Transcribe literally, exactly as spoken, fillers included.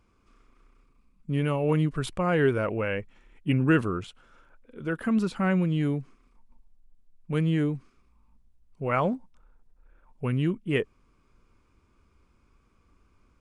You know, when you perspire that way in rivers, there comes a time when you, when you, well, when you it.